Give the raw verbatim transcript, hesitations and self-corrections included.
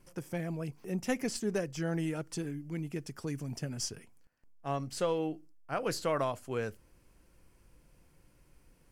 the family, and take us through that journey up to when you get to Cleveland, Tennessee. Um, so I always start off with